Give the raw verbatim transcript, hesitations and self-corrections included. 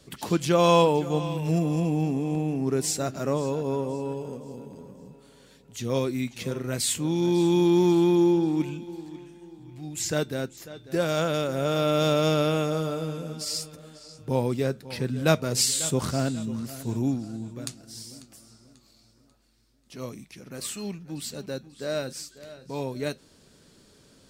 کجا و مور صحرا، جایی که رسول بوسدت دست، باید که لب از سخن فرو بست. جایی که رسول بوسدت دست، باید